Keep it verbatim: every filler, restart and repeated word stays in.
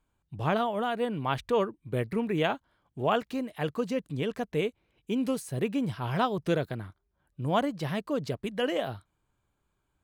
ᱵᱷᱟᱲᱟ ᱚᱲᱟᱜ ᱨᱮᱱ ᱢᱟᱥᱴᱟᱨ ᱵᱮᱰᱨᱩᱢ ᱨᱮᱭᱟᱜ ᱳᱣᱟᱠᱼᱤᱱ ᱮᱞᱠᱳᱡᱮᱴ ᱧᱮᱞ ᱠᱟᱛᱮ ᱤᱧ ᱫᱚ ᱥᱟᱹᱨᱤᱜᱮᱧ ᱦᱟᱦᱟᱲᱟᱜ ᱩᱛᱟᱹᱨ ᱟᱠᱟᱱᱟ ᱾ ᱱᱚᱶᱟ ᱨᱮ ᱡᱟᱦᱟᱸᱭ ᱠᱚ ᱡᱟᱹᱯᱤᱫ ᱫᱟᱲᱮᱭᱟᱜᱼᱟ ?